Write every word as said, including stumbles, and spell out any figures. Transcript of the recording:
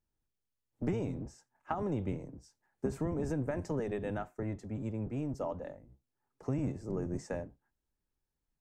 Beans? How many beans? This room isn't ventilated enough for you to be eating beans all day. Please, Lily said.